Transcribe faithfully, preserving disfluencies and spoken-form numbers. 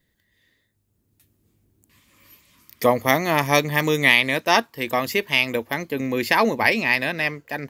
Còn khoảng hơn hai mươi ngày nữa Tết thì còn ship hàng được khoảng chừng mười sáu mười bảy ngày nữa anh em tranh